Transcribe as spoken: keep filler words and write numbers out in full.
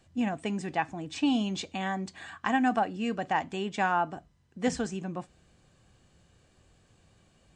you know, things would definitely change. And I don't know about you, but that day job, this was even before